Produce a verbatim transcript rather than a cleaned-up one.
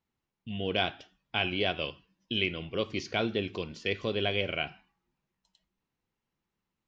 Murat, aliado, le nombró fiscal del Consejo de la Guerra.